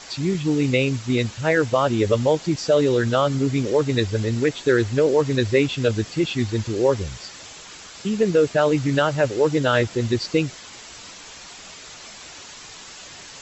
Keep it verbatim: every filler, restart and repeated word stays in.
usually names the entire body of a multicellular non-moving organism in which there is no organization of the tissues into organs. Even though thalli do not have organized and distinct